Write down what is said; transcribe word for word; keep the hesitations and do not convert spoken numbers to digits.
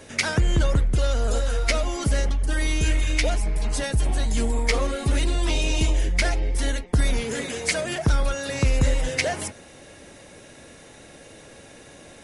I know the club goes at three. What's the chances of you rolling with me? Back to the crib, show you how I live. Let's